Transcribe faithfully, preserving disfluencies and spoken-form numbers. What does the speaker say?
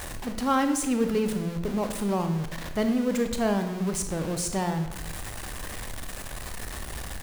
At times he would leave me, but not for long. Then he would return and whisper or stare.